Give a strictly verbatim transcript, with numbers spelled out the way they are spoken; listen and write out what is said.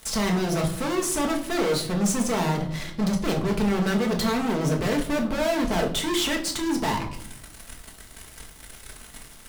This time it was a full set of furs for Missus Dad, and to think we can remember the time he was a barefoot boy without two shirts to his back.